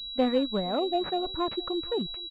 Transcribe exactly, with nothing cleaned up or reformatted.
Very well, then so a party complete.